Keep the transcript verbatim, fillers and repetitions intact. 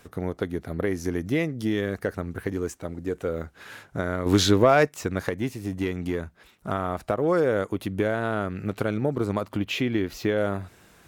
Только мы в итоге там рейзили деньги, как нам приходилось там где-то э, выживать, находить эти деньги. А второе, у тебя натуральным образом отключили все